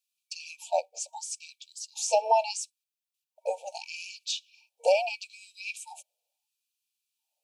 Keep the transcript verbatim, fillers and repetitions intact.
to have flexible schedules. If someone is over the age, they need to go away for